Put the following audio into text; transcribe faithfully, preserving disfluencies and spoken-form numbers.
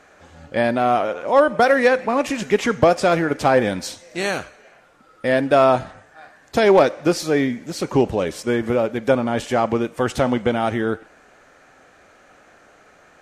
And uh, or better yet, why don't you just get your butts out here to tight ends? Yeah. And uh, tell you what, this is a this is a cool place. They've uh, they've done a nice job with it. First time we've been out here.